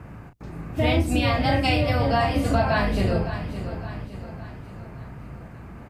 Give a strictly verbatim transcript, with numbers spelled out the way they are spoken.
Friends మీ అందరికైతే ఉగాది శుభాకాంక్షలు.